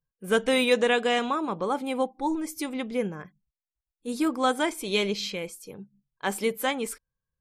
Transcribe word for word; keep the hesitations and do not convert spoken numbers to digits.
Зато ее дорогая мама была в него полностью влюблена. Ее глаза сияли счастьем, а с лица не сходили